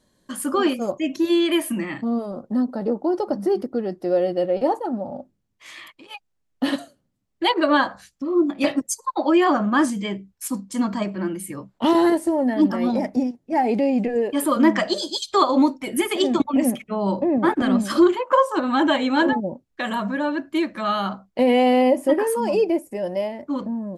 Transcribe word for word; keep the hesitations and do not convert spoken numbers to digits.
あ、すごい素そうそ敵ですね。う。うん。なんか旅行とかついてくるって言われたら嫌だもなんかまあ、どうな、いや、うちの親はマジでそっちのタイプなんですよ。ん。ああ、そうななんんだ。いや、かもう、いいや、いるいいや、る。そう、なんかいい、うん。いいとは思って、全然いいとうん、思うんですけうん、うど、なんん、だろう、そうん。れこそまだ、未だうん。かラブラブっていうか、えー、なんそれかその、もいいですよね。そう、うん。